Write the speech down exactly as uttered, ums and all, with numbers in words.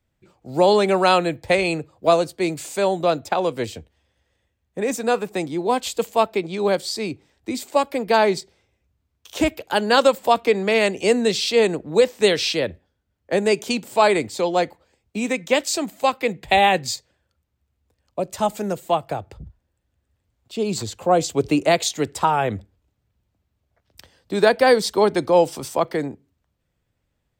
rolling around in pain while it's being filmed on television. And here's another thing. You watch the fucking U F C. These fucking guys kick another fucking man in the shin with their shin. And they keep fighting. So, like, either get some fucking pads or toughen the fuck up. Jesus Christ, with the extra time. Dude, that guy who scored the goal for fucking